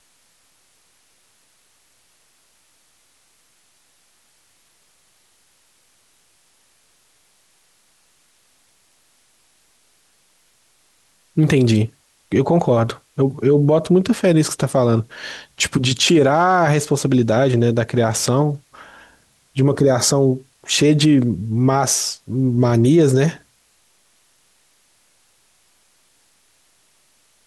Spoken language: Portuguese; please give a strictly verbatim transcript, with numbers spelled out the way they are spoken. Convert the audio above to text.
Entendi. Eu concordo. Eu, eu boto muita fé nisso que você tá falando. Tipo, de tirar a responsabilidade, né, da criação, de uma criação cheia de más manias, né?